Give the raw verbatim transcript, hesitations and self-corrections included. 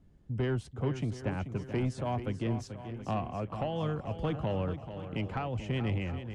Bears coaching staff to face off against uh, a caller, a play caller, in Kyle Shanahan.